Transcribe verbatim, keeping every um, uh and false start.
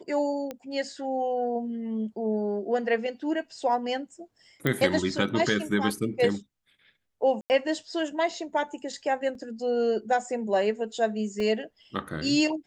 eu conheço o, o, o André Ventura pessoalmente. Foi, foi é militante no P S D há bastante tempo. É das pessoas mais simpáticas que há dentro de, da Assembleia, vou-te já dizer. Okay. E eu